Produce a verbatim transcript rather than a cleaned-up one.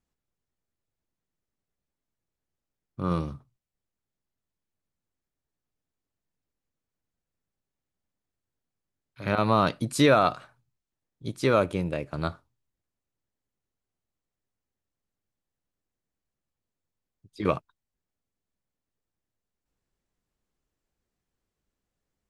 うん。いや、まあ、いちは、いちは現代かな。いちは。